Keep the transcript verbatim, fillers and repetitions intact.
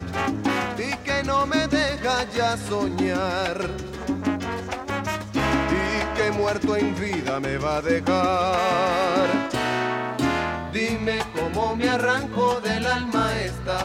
y que no me deja ya soñar, y que muerto en vida me va a dejar. Dime cómo me arranco del alma esta